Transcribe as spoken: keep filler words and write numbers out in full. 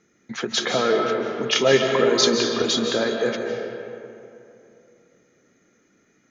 Fritz Cove, which later grows into present-day F.